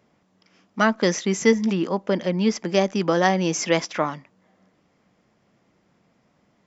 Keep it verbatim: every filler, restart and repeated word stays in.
Marcus recently opened a new Spaghetti Bolognese restaurant